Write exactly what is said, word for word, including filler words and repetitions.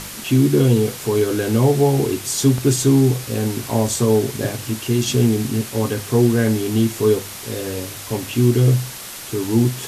computer for your Lenovo, it's SuperZoo, and also the application you need, or the program you need for your uh, computer to root